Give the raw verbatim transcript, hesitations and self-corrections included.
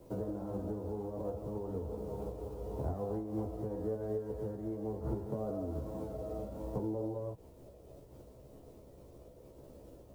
عبده ورسوله عظيم السجايا كريم الخصال صلى الله